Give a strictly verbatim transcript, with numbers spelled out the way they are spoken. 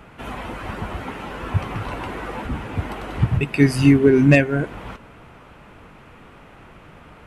Because you will never.